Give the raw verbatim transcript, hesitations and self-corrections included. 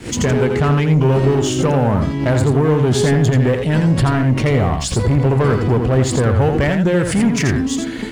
and the coming global storm. As the world descends into end-time chaos, the people of Earth will place their hope and their futures